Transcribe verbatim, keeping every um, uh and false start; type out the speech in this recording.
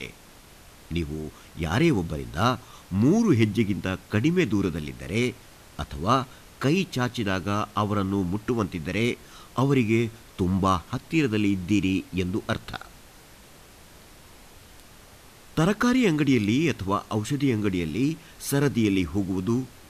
ನೀವು ಯಾರೇ ಒಬ್ಬರಿಂದ ಮೂರು ಹೆಜ್ಜೆಗಿಂತ ಕಡಿಮೆ ದೂರದಲ್ಲಿದ್ದರೆ ಅಥವಾ ಕೈ ಚಾಚಿದಾಗ ಅವರನ್ನು ಮುಟ್ಟುವಂತಿದ್ದರೆ ಅವರಿಗೆ ತುಂಬ ಹತ್ತಿರದಲ್ಲಿ ಇದ್ದೀರಿ ಎಂದು ಅರ್ಥ. ತರಕಾರಿ ಅಂಗಡಿಯಲ್ಲಿ ಅಥವಾ ಔಷಧಿ ಅಂಗಡಿಯಲ್ಲಿ ಸರದಿಯಲ್ಲಿ ಹೋಗುವುದು